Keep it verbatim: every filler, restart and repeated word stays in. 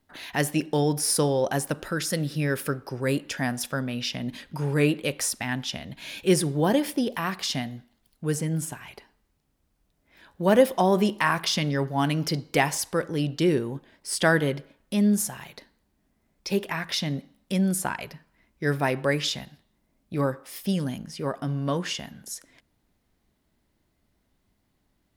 as the old soul, as the person here for great transformation, great expansion, is what if the action was inside? What if all the action you're wanting to desperately do started inside? Take action inside your vibration, your feelings, your emotions.